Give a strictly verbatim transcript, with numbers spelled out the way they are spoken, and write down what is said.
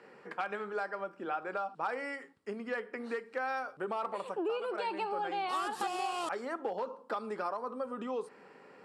खाने में मिलाकर मत खिला देना भाई, इनकी एक्टिंग देख के बीमार पड़ सकता है। तो नहीं ये बहुत कम दिखा रहा हूँ मैं तुम्हें वीडियोस।